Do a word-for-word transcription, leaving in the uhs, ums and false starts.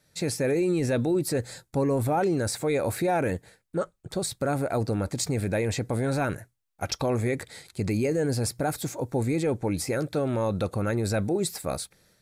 seryjni zabójcy polowali na swoje ofiary, no to sprawy automatycznie wydają się powiązane. Aczkolwiek, kiedy jeden ze sprawców opowiedział policjantom o dokonaniu zabójstwa,